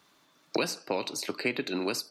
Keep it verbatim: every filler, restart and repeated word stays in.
Westport is located in West